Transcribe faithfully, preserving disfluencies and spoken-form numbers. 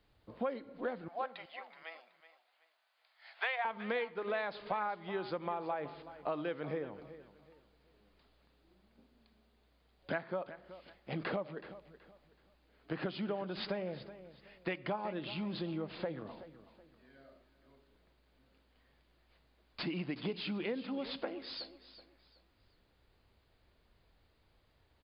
Wait, Reverend, what do you mean? They have made the last five years of my life a living hell. Back up and cover it. Because you don't understand that God is using your Pharaoh to either get you into a space